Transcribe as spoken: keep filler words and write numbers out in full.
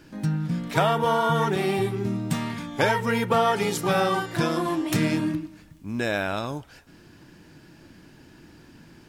Come on in, everybody's welcome in now.